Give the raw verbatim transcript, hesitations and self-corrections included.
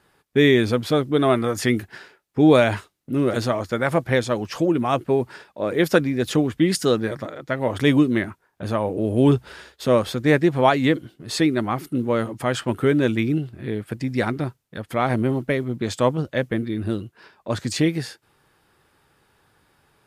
Det, så, så begynder man at tænke, puha, nu, altså, og der derfor passer utrolig meget på. Og efter de der to spisesteder, der, der, der går slet ikke ud mere. Altså overhovedet. Så, så det her, det er på vej hjem sent om aftenen, hvor jeg faktisk må køre ned alene, øh, fordi de andre, jeg plejer at have med mig bagved, bliver stoppet af bandeenheden og skal tjekkes.